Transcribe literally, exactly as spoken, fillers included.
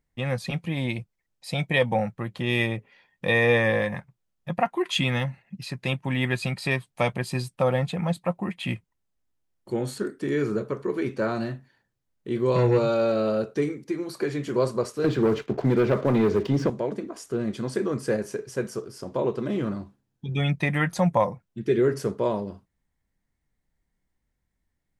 Pina sempre, sempre é bom, porque é, é para curtir, né? Esse tempo livre assim que você vai para esse restaurante é mais para curtir. Com certeza, dá para aproveitar, né? Igual, Uhum. ah, tem, tem uns que a gente gosta bastante, igual tipo comida japonesa. Aqui em São Paulo tem bastante. Não sei de onde você é. Você você é de São São Paulo também ou não? Do interior de São Paulo. Interior de São Paulo?